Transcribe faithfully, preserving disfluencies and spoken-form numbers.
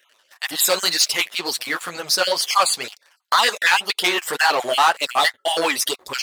and suddenly just take people's gear from themselves, trust me, I've advocated for that a lot, and I always get pushback.